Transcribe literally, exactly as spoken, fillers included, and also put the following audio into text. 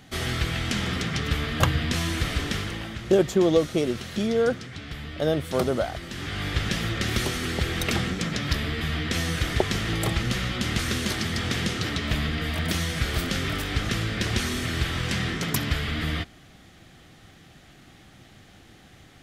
The other two are located here and then further back.